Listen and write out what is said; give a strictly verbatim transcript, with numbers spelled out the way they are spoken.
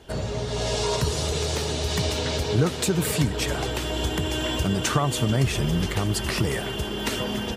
Look to the future, and the transformation becomes clear.